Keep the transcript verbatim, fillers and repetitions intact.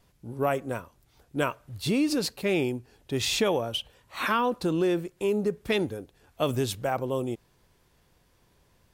right now. Now, Jesus came to show us how to live independent of this Babylonian